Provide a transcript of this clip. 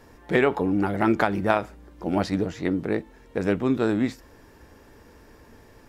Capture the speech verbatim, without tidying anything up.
pero con una gran calidad, como ha sido siempre, desde el punto de vista